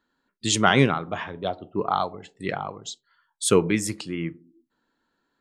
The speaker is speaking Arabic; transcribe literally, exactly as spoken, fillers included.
بتجمعيهم على البحر بيعطوا two hours three hours so basically